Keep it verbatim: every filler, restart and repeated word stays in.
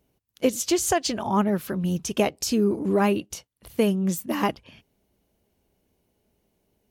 it's just such an honor for me to get to write things that